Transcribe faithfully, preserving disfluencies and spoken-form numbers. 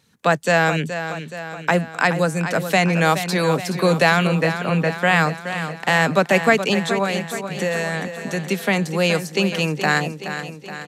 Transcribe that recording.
But, um, but, um, but um, I, I wasn't I, I a fan enough, fan to, enough to go down on that on that route. Uh, but I quite uh, enjoyed the the different way of thinking that.